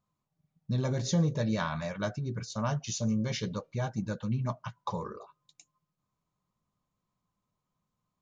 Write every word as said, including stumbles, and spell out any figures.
Nella versione italiana i relativi personaggi sono invece doppiati da Tonino Accolla.